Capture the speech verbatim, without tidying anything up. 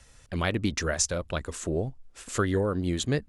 Am I to be dressed up like a fool for your amusement?